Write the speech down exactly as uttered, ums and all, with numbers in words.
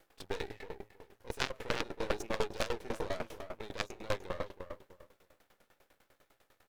to be. It's our prayer that there is knowledge of his life, and he doesn't know God.